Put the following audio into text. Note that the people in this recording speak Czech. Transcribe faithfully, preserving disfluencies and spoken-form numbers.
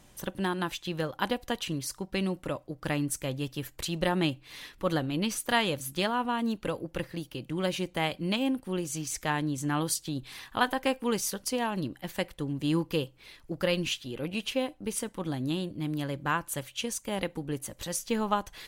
srpna navštívil adaptační skupinu pro ukrajinské děti v Příbrami. Podle ministra je vzdělávání pro uprchlíky důležité nejen kvůli získání znalostí, ale také kvůli sociálním efektům výuky. Ukrajinští rodiče by se podle něj neměli bát se v České republice přestěhovat,